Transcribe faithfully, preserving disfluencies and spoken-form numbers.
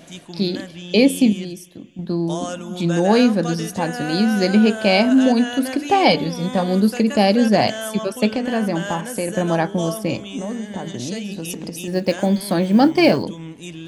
que esse visto do, de noiva dos Estados Unidos, ele requer muitos critérios. Então, um dos critérios é, se você quer trazer um parceiro para morar com você nos Estados Unidos, você precisa ter condições de mantê-lo.